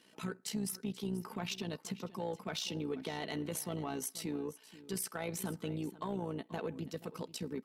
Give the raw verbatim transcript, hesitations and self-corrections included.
part two speaking question, a typical question you would get, and this one was to describe something you own that would be difficult to replace.